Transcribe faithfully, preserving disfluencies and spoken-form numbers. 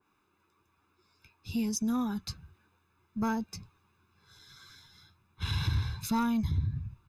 He is not. But... fine.